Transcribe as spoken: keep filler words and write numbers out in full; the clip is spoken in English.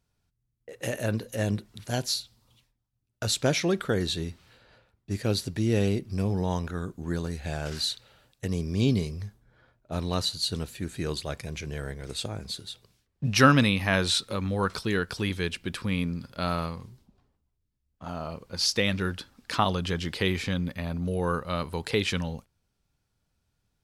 And and that's especially crazy because the B A no longer really has any meaning unless it's in a few fields like engineering or the sciences. Germany has a more clear cleavage between uh, uh, a standard college education and more uh, vocational.